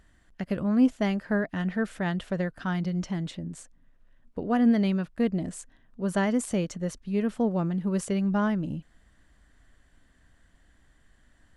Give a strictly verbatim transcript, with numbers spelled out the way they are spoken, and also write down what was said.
I could only thank her and her friend for their kind intentions. But what in the name of goodness was I to say to this beautiful woman who was sitting by me?